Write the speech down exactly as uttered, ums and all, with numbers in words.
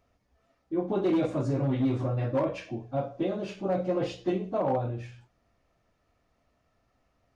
Eu poderia fazer um livro anedótico apenas por aquelas trinta horas.